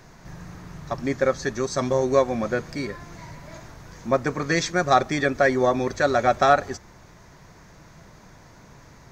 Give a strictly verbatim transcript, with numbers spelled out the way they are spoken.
अपनी तरफ से जो संभव हुआ वो मदद की है। मध्य प्रदेश में भारतीय जनता युवा मोर्चा लगातार इस